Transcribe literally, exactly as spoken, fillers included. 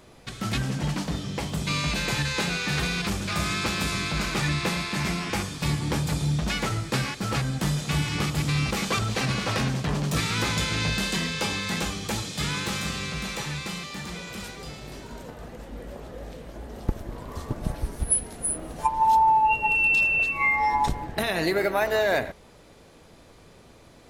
Liebe Gemeinde,